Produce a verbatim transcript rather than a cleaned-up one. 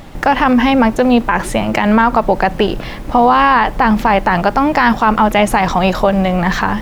ก็ทำให้มักจะมีปากเสียงกันมากกว่าปกติเพราะว่าต่างฝ่ายต่างก็ต้องการความเอาใจใส่ของอีกคนนึงนะคะ